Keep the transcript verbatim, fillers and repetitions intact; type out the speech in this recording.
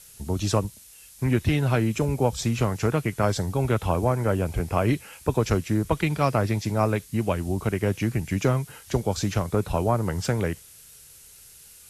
報資訊，五月天係中國市場取得極大成功嘅台灣藝人團體，不過隨住北京加大政治壓力，以維護佢哋嘅主權主張，中國市場對台灣嘅明星嚟